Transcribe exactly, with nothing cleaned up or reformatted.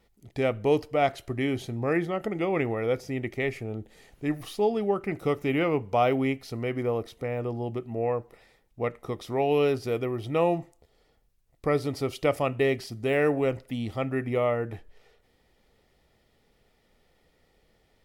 to have both backs produce, and Murray's not going to go anywhere. That's the indication. And they slowly work in Cook. They do have a bye week, so maybe they'll expand a little bit more what Cook's role is. Uh, there was no presence of Stefon Diggs. There went the hundred-yard